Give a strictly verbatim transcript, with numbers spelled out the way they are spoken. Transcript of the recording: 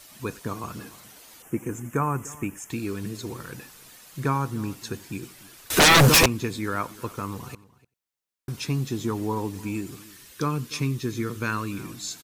with God, because God speaks to you in His Word. God meets with you. God changes your outlook on life. God changes your worldview. God changes your values.